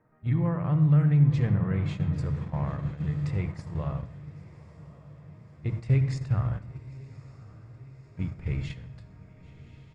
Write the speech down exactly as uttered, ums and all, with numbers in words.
You are unlearning generations of harm, and it takes love. It takes time. Be patient.